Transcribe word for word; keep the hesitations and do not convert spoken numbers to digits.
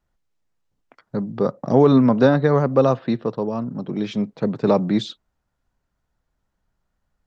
بحب اول مبدئيا كده بحب العب فيفا طبعا، ما تقوليش انت تحب تلعب بيس.